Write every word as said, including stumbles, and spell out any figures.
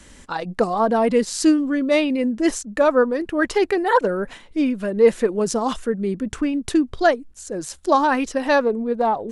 I God, I'd as soon remain in this government or take another, even if it was offered me between two plates, as fly to heaven without